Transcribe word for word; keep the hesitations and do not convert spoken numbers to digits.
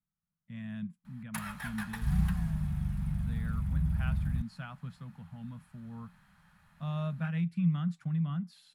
and got my M Div there. Went and pastored in Southwest Oklahoma for uh, about eighteen months, twenty months.